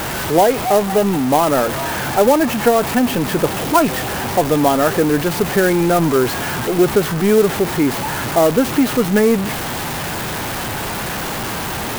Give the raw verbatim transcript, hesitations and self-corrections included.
Flight of the monarch. I wanted to draw attention to the flight of the monarch and their disappearing numbers with this beautiful piece. Uh, this piece was made